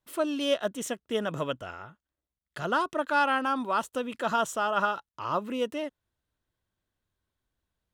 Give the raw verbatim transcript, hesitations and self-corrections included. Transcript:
वैफल्ये अतिसक्तेन भवता कलाप्रकाराणां वास्तविकः सारः आव्रियते।